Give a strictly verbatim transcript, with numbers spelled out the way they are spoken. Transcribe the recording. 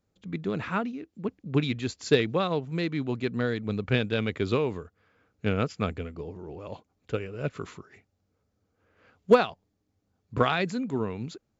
to be doing. How do you, what, what do you just say? Well, maybe we'll get married when the pandemic is over. You know, that's not going to go over well. I'll tell you that for free. Well, brides and grooms